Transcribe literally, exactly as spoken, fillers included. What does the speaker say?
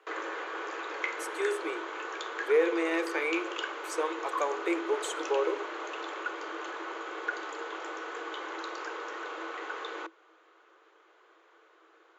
Excuse me, where may I find some accounting books to borrow?